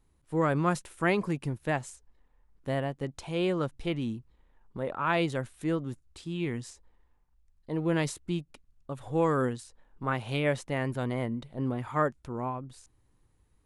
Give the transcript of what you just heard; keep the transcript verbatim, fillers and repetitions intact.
For I must frankly confess that at the tale of pity my eyes are filled with tears, and when I speak of horrors my hair stands on end and my heart throbs.